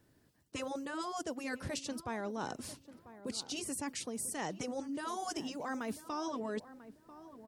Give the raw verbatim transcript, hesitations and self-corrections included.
They will know that we are Christians by our love, which Jesus actually said. They will know that you are my followers